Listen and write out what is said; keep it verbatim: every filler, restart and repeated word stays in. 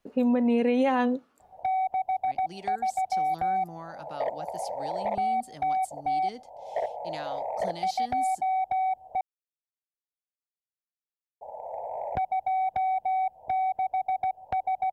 Himaniriang. Right, leaders to learn more about what this really means and what's needed. You know, clinicians.